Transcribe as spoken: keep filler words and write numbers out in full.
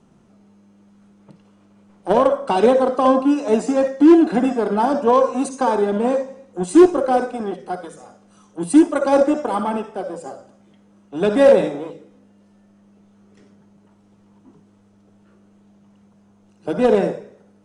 और कार्यकर्ताओं की ऐसी एक टीम खड़ी करना जो इस कार्य में उसी प्रकार की निष्ठा के साथ, उसी प्रकार की प्रामाणिकता के साथ लगे रहेंगे लगे रहे